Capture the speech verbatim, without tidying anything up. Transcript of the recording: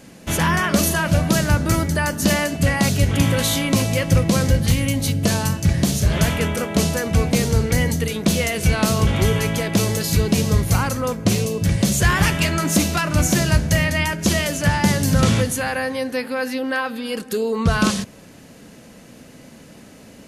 Sarà lo Stato quella brutta gente che ti trascini dietro quando giri in città. Sarà che è troppo tempo che non entri in chiesa, oppure che hai promesso di non farlo più. Sarà che non si parla se la tele è accesa e non pensare a niente è quasi una virtù, ma